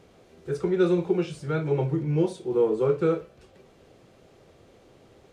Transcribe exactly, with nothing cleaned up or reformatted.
Jetzt kommt wieder so ein komisches Event, wo man brüten muss oder sollte.